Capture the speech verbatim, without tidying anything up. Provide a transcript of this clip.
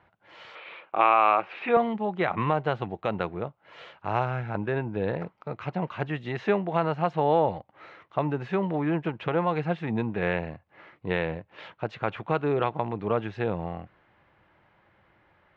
아 수영복이 안 맞아서 못 간다고요? 아 안 되는데. 그 가자면 가주지. 수영복 하나 사서 가면 되는데 수영복 요즘 좀 저렴하게 살 수 있는데. 예. 같이 가 조카들하고 한번 놀아 주세요.